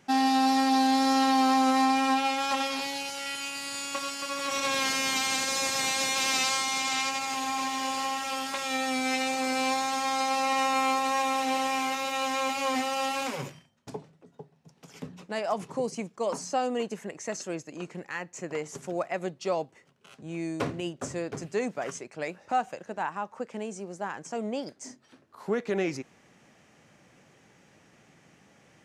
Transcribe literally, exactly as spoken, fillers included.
Now, of course, you've got so many different accessories that you can add to this for whatever job you need to, to do, basically. Perfect. Look at that. How quick and easy was that? And so neat. Quick and easy.